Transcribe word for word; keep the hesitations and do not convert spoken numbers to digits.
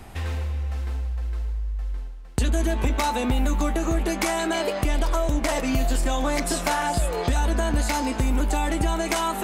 ਜਦੋਂ ਜੱਫੀ ਪਾਵੇ ਮੈਨੂੰ ਗੁੱਟ ਗੁੱਟ ਗਿਆ ਮੈਂ ਵੀ ਕਹਿੰਦਾ oh baby you just going too fast ਪਿਆਰ ਦਾ ਨਿਸ਼ਾਨੀ ਤੈਨੂੰ ਚੜ ਜਾਵੇਗਾ